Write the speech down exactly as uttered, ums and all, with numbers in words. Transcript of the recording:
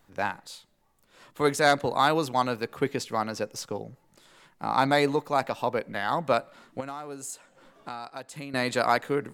that. For example, I was one of the quickest runners at the school. Uh, I may look like a hobbit now, but when I was uh, a teenager, I could